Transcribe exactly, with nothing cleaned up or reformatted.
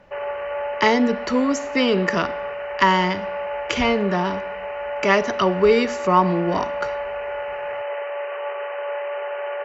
And to think I can't get away from work.